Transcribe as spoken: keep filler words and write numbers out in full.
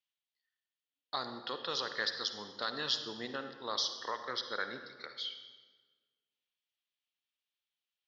En totes aquestes muntanyes dominen les roques granítiques.